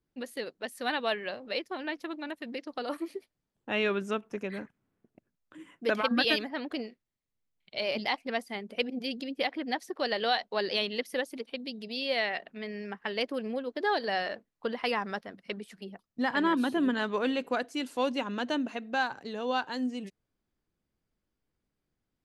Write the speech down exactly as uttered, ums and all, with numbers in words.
بس بس وانا بره بقيت اونلاين شوبينج وانا في البيت وخلاص. ايوه بالظبط كده. طب بتحبي يعني عامة. مثلا ممكن آه، الاكل مثلا تحبي تنزلي تجيبي انتي اكل بنفسك، ولا اللي هو ولا يعني اللبس بس اللي تحبي تجيبيه آه، من محلات والمول وكده، ولا كل حاجه عامه بتحبي تشوفيها لا انا عامه، ما انا تمشي؟ بقول لك وقتي الفاضي عامه بحب اللي هو انزل